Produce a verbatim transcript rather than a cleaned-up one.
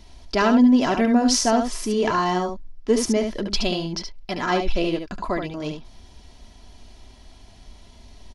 Down in the uttermost South Sea Isle, this myth obtained, and I paid accordingly.